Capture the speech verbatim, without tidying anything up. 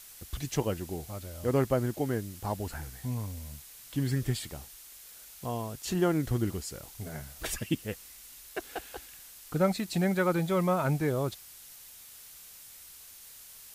부딪혀가지고 맞아요. 여덟 반을 꼬맨 바보 사연에 음. 김승태 씨가 어, 칠 년을 더 늙었어요. 네. 그 사이에. 그 당시 진행자가 된 지 얼마 안 돼요.